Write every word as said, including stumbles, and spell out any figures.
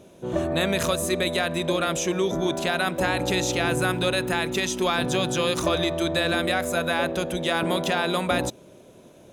نمیخواستی بگردی دورم شلوغ بود، کردم ترکش که ازم داره ترکش. تو هر جا جای خالی تو دلم یخ زده، حتی تو گرما که الان بچه